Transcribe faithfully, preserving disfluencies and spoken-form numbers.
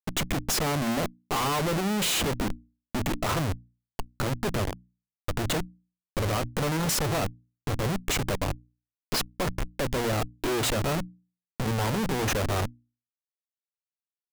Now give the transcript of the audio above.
चिकित्सां न आवरीष्यति इति अहं कल्पितवान्। अपि च प्रदात्रणा सह परीक्षितवान्। स्पष्टतया एषः मम दोषः